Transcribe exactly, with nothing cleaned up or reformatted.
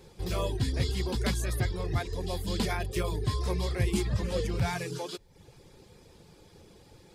No, equivocarse es tan normal como follar, yo, como reír, como llorar, el modo